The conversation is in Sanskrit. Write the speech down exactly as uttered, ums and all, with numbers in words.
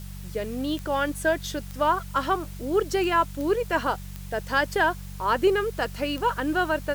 यन्नी-कान्सर्ट् श्रुत्वा अहम् ऊर्जया पूरितः, तथा च आदिनं तथैव अन्ववर्तत।